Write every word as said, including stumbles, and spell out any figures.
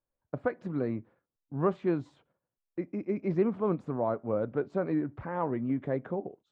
effectively Russia's, is influence the right word, but certainly power in U K courts?